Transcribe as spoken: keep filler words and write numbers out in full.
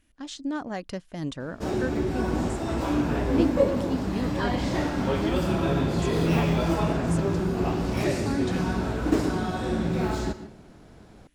I should not like to offend her or hurt her feelings. I think we keep you dirty.